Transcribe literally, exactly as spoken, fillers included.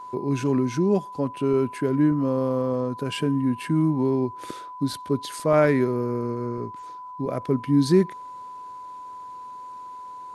au jour le jour. Quand euh, tu allumes euh, ta chaîne YouTube ou, ou Spotify euh, ou Apple Music,